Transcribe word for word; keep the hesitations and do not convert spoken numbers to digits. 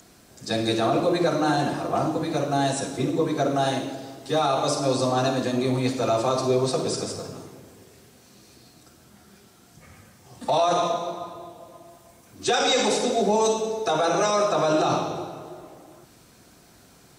जंग जमल को भी करना है, नहरवान को भी करना है, सफीन को भी करना है, क्या आपस में उस ज़माने में जंगें हुई, इख्तलाफात हुए, वो सब डिस्कस करना। और जब ये गुफ्तगू हो तबर्रा और तवल्ला,